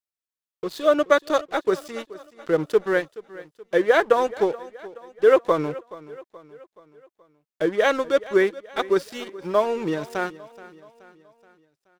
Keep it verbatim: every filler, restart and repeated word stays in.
Osuo no bɛtɔ akosi prɛmtoberɛ. Awia dɔnko de rekɔ no. Awia no bepue akosi nnɔn mmiɛnsa.